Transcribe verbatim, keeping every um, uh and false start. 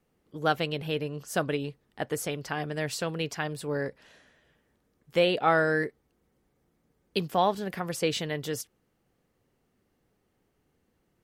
loving and hating somebody at the same time. And there's so many times where they are involved in a conversation and just